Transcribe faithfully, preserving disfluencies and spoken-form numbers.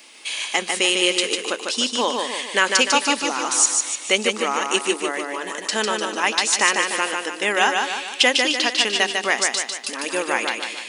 and failure to equip people. Now take off your blouse, then your bra if you're wearing one, and turn on the light, stand in front of the mirror, gently touch your left breast. Now you're right.